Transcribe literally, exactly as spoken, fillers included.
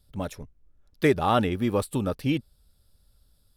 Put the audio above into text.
માં છું. તે દાન એવી વસ્તુ નથી